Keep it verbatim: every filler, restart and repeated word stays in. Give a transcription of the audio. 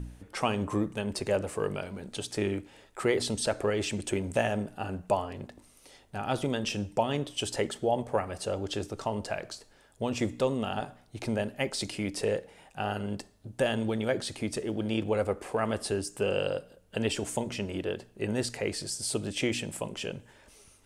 try and group them together for a moment, just to create some separation between them and bind. Now, as we mentioned, bind just takes one parameter, which is the context. Once you've done that, you can then execute it, and then when you execute it, it would need whatever parameters the initial function needed. In this case, it's the substitution function.